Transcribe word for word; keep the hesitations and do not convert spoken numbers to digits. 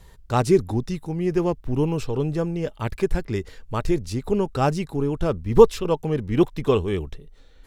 কাজের গতি কমিয়ে দেওয়া পুরনো সরঞ্জাম নিয়ে আটকে থাকলে মাঠের যে কোনও কাজই করে ওঠা বীভৎস রকমের বিরক্তিকর হয়ে ওঠে।